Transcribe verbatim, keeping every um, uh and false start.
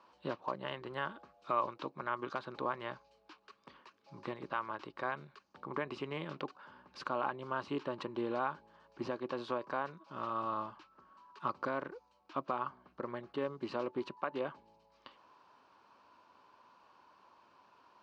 Ya pokoknya intinya uh, untuk menampilkan sentuhan ya. Kemudian kita matikan. Kemudian di sini untuk skala animasi dan jendela bisa kita sesuaikan uh, agar apa bermain game bisa lebih cepat ya.